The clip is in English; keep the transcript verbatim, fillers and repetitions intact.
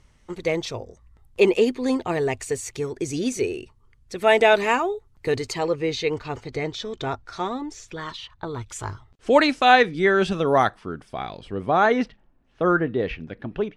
confidential. Enabling our Alexa skill is easy. To find out how, go to televisionconfidential.com slash Alexa. forty-five Years of the Rockford Files, revised third edition, the complete